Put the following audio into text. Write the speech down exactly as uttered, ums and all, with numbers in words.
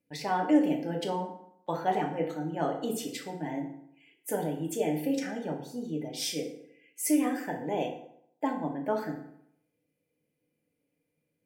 早上六点多钟，我和两位朋友一起出门，做了一件非常有意义的事。虽然很累，但我们都很